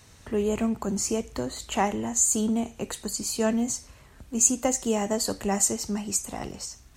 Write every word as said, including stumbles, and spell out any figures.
Incluyeron conciertos, charlas, cine, exposiciones, visitas guiadas o clases magistrales.